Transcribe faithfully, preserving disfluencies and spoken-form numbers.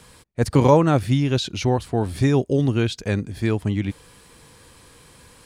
Het coronavirus zorgt voor veel onrust en veel van jullie